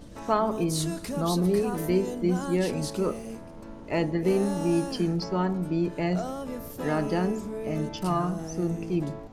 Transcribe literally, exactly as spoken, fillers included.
Found in nominee list this year include Adeline Wee Chin Suan, B S Rajhans, and Chua Soon Kim.